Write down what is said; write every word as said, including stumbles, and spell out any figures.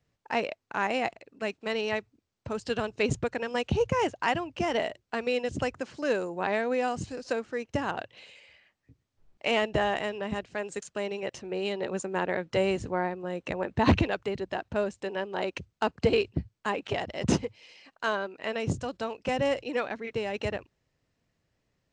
I, I, like many, I posted on Facebook and I'm like, hey guys, I don't get it. I mean, it's like the flu. Why are we all so, so freaked out? And uh, and I had friends explaining it to me, and it was a matter of days where I'm like, I went back and updated that post, and I'm like, update, I get it. um, and I still don't get it. You know, every day I get it